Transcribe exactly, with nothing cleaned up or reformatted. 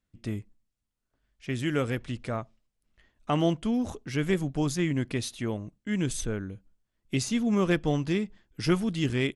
Jésus leur répliqua, « À mon tour, je vais vous poser une question, une seule, et si vous me répondez, je vous dirai